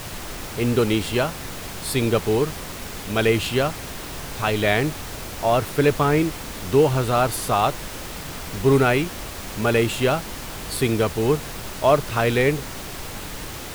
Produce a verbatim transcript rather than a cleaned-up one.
Indonesia, Singapore, Malaysia, Thailand और Philippine दो हज़ार सात, ब्रुनाई, मलेशिया, सिंगापुर और थाईलैंड